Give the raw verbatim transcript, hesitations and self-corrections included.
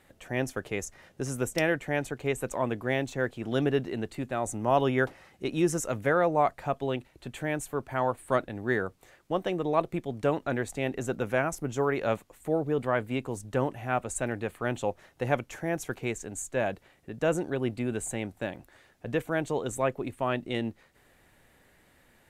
transfer case. This is the standard transfer case that's on the Grand Cherokee Limited in the two thousand model year. It uses a Verilok coupling to transfer power front and rear. One thing that a lot of people don't understand is that the vast majority of four-wheel drive vehicles don't have a center differential. They have a transfer case instead. It doesn't really do the same thing. A differential is like what you find in